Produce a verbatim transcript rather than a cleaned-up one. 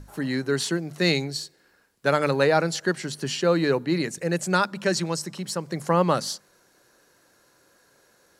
for you. There's certain things that I'm going to lay out in scriptures to show you obedience. And it's not because he wants to keep something from us.